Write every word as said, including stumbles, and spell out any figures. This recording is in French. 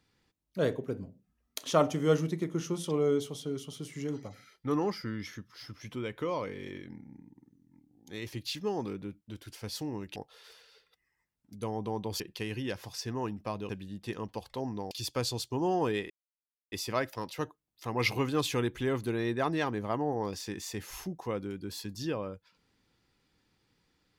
Ouais, complètement. Charles, tu veux ajouter quelque chose sur, le, sur, ce, sur ce sujet ou pas? Non, non, je suis, je suis, je suis plutôt d'accord. Et, et effectivement, de, de, de toute façon, dans, dans, dans Kyrie a forcément une part de responsabilité importante dans ce qui se passe en ce moment. Et, et c'est vrai que, tu vois, enfin, moi, je reviens sur les playoffs de l'année dernière, mais vraiment, c'est, c'est fou, quoi, de, de se dire...